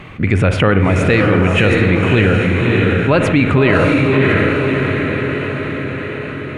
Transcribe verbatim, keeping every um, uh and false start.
because I started my statement with just to be clear. Let's be clear.